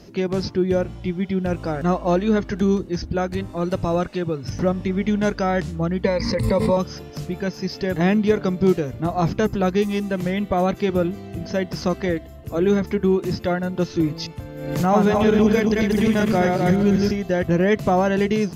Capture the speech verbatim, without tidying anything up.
cables to your T V tuner card. Now all you have to do is plug in all the power cables from T V tuner card, monitor, set-top box, speaker system and your computer. Now after plugging in the main power cable inside the socket, all you have to do is turn on the switch. Now when you look at the T V tuner card, you will see that the red power L E D is